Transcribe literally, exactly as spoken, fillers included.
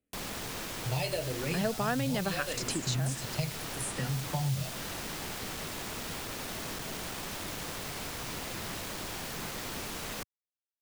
I hope I may never have to teach her.